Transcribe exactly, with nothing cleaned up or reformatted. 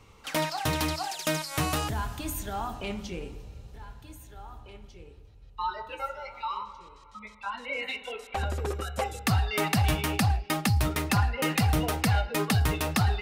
Rakis Raw M J. Rakis Raw M J. काले रे तो क्या हुआ दिल वाले नहीं, काले रे तो क्या हुआ दिल वाले।